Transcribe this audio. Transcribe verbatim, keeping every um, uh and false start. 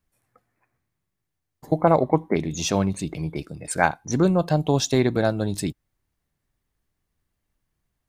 ここから起こっている事象について見ていくんですが、自分の担当しているブランドについて